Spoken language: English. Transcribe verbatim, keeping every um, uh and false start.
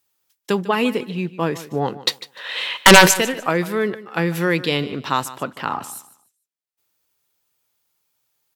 the way that you both want. And I've said it over and over again in past podcasts.